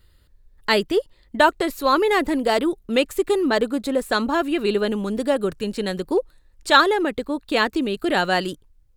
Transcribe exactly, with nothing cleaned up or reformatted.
అయితే, డాక్టర్ స్వామినాథన్ గారు మెక్సికన్ మరుగుజ్జుల సంభావ్య విలువను ముందుగా గుర్తించినందుకు చాలా మటుకు ఖ్యాతి మీకు రావాలి.